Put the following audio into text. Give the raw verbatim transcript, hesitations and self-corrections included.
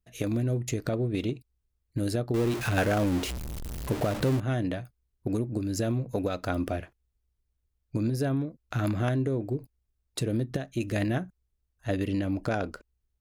emwe n'obucweka bubiri nooza kuba ori aha rawundi okwate omuhanda ogurikugumizamu ogwa Kampala, gumizamu aha muhanda ogu kilomita igana abiri na mukaaga.